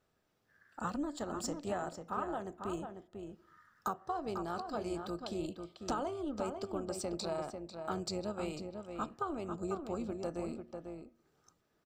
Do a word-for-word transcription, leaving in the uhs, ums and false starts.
அருணாச்சலம் செட்டியார் ஆள் அனுப்பி அனுப்பி அப்பாவின் நாற்காலியை தூக்கி தலையில் வைத்துக் கொண்டு சென்ற அன்றிரவே அப்பாவின் உயிர் போய்விட்டது.